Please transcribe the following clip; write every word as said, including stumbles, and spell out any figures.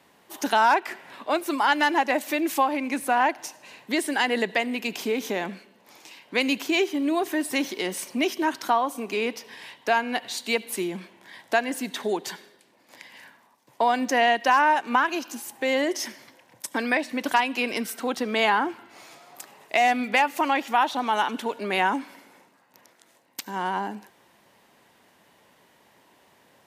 Auftrag. Und zum anderen hat der Finn vorhin gesagt, wir sind eine lebendige Kirche. Wenn die Kirche nur für sich ist, nicht nach draußen geht, dann stirbt sie, dann ist sie tot. Und äh, da mag ich das Bild und möchte mit reingehen ins Tote Meer. Ähm, wer von euch war schon mal am Toten Meer? Ah.